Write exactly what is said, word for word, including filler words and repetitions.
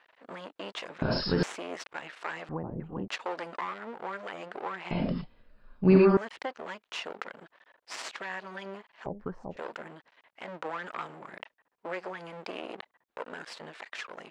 Each of us was seized by five women, each holding arm or leg or head. We were lifted like children, straddling helpless children, and borne onward, wriggling indeed, but most ineffectually.